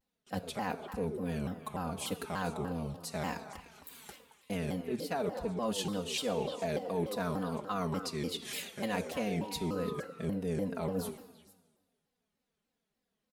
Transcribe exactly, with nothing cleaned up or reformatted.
a tap program called Chicago on Tap. And it's had a promotional show at Old Town on Armitage, and I came to it, and then I was